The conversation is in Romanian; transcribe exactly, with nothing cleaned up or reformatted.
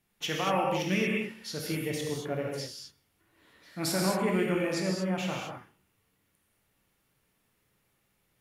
ceva obișnuit să fii descurcăreț. Însă în ochii lui Dumnezeu nu e așa.